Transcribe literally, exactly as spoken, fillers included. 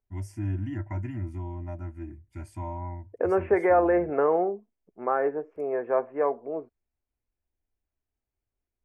Você lia quadrinhos ou nada a ver? É só Eu não questão cheguei a pessoal ler, mesmo? não, mas assim, eu já vi alguns